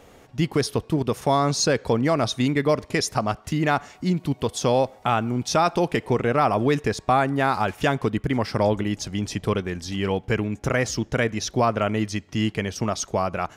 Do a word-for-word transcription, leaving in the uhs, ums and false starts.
di questo Tour de France con Jonas Vingegaard, che stamattina in tutto ciò ha annunciato che correrà la Vuelta in Spagna al fianco di Primož Roglič, vincitore del Giro, per un tre su tre di squadra nei G T che nessuna squadra